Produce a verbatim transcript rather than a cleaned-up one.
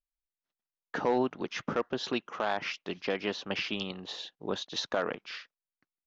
Code which purposely crashed the judges' machines was discouraged.